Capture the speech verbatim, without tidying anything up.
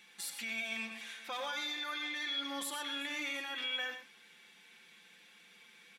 مسكين فويل للمصلين الذين